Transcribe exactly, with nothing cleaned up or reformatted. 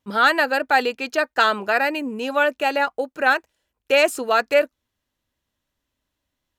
म्हानगरपालिकेच्या कामगारांनी निवळ केल्या उपरांत ते सुवातेर